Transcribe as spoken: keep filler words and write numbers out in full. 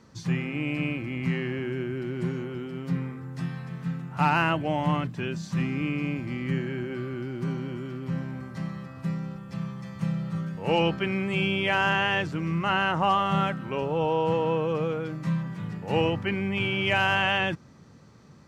See you. I want to see you. Open the eyes of my heart, Lord. Open the eyes.